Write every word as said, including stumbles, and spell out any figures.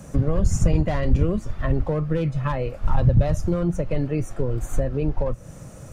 Ambrose, Saint Andrews and Coatbridge High are the best known secondary schools serving Coatbridge.